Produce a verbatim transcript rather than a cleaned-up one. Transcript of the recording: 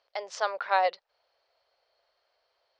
and some cried,